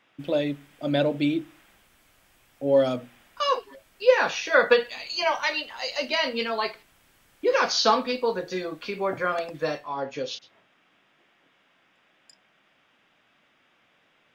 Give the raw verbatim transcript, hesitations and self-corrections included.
play a metal beat or a... Oh, yeah, sure. But, you know, I mean, I, again, you know, like, you got some people that do keyboard drumming that are just